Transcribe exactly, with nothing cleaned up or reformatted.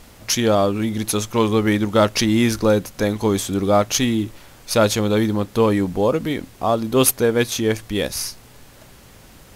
čija igrica skroz dobije i drugačiji izgled, tenkovi su drugačiji, sad ćemo da vidimo to i u borbi, ali dosta je veći F P S.